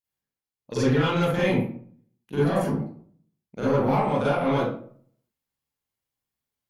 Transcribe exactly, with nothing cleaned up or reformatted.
I was like, "Yeah, I'm in enough pain. Get comfortable." They're like, "Well, I don't want that." I'm like,